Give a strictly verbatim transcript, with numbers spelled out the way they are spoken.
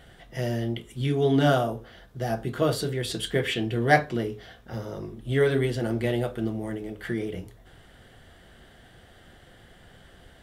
And you will know that because of your subscription directly, um, you're the reason I'm getting up in the morning and creating.